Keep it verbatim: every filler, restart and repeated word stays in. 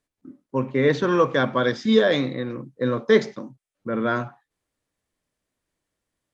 porque eso es lo que aparecía en, en, en los textos, ¿verdad?